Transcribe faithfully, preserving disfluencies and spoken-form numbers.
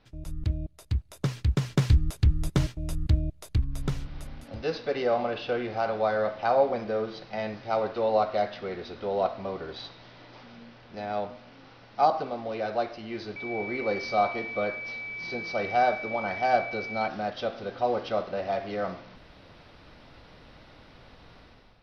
In this video I'm going to show you how to wire up power windows and power door lock actuators or door lock motors. Now optimally I'd like to use a dual relay socket, but since I have the one I have does not match up to the color chart that I have here, I'm